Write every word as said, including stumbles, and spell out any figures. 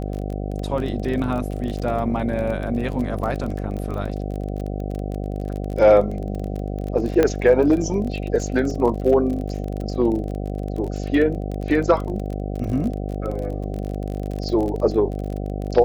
tolle Ideen hast, wie ich da meine Ernährung erweitern kann vielleicht. Ähm, also ich esse gerne Linsen. Ich esse Linsen und Bohnen zu, zu vielen, vielen Sachen. Mhm. Ähm, so, also